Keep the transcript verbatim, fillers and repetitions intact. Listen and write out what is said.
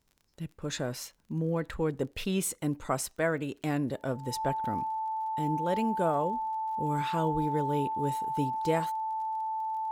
that push us more toward the peace and prosperity end of the spectrum. And letting go, or how we relate with the death